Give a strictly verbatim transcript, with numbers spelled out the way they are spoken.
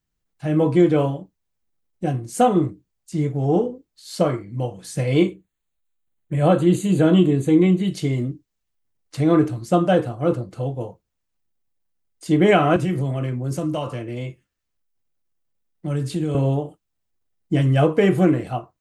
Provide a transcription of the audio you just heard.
題目叫做人生自古誰無死。未開始思想呢段聖經之前，請我哋同心低頭，一同禱告。慈悲人嘅天父，我哋滿心多謝你。我哋知道人有悲歡離合，